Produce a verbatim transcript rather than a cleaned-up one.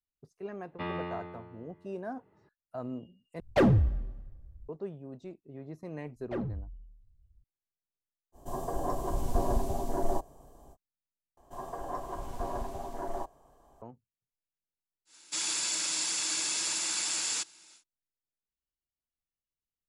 उसके लिए मैं तुमको बताता हूँ कि ना वो तो यूजी यूजीसी नेट जरूर देना।